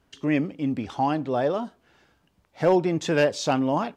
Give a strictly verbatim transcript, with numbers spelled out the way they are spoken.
Scrim in behind Layla, held into that sunlight,